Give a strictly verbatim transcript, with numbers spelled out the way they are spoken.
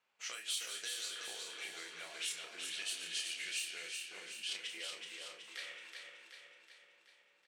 Right, so there's the chord, which is very nice. The resistance is just uh, sixty ohms.